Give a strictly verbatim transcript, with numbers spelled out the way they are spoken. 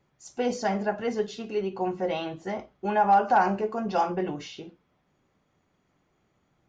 Spesso ha intrapreso cicli di conferenze, una volta anche con John Belushi.